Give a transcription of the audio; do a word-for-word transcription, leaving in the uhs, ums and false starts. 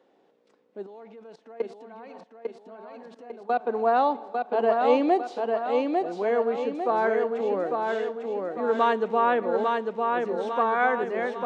May the Lord give us grace tonight to understand the weapon well, how to aim it, how to aim it, and where we should fire it towards. You remind the Bible, remind the Bible, inspired and